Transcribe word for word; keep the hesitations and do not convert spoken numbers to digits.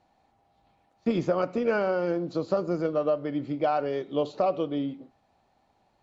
Sì, stamattina in sostanza si è andato a verificare lo stato dei,